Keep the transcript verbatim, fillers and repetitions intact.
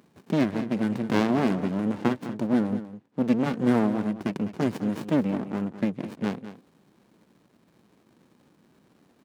Fear had begun to grow around in the hearts of the women who did not know what had taken place in the studio on the previous night.